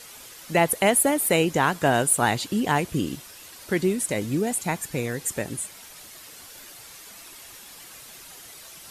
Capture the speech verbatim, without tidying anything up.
That's ssa.gov slash EIP. Produced at U S taxpayer expense.